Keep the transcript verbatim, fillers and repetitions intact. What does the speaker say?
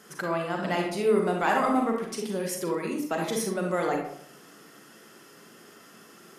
growing up, and I do remember, I don't remember particular stories, but I just remember like